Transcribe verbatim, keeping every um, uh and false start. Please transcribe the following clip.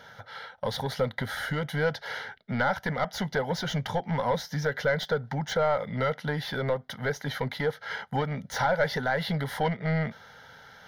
aus Russland geführt wird. Nach dem Abzug der russischen Truppen aus dieser Kleinstadt Bucha, nördlich, nordwestlich von Kiew, wurden zahlreiche Leichen gefunden.